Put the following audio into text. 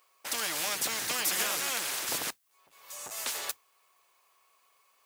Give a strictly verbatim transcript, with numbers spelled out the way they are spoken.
Three, one, two, three, together.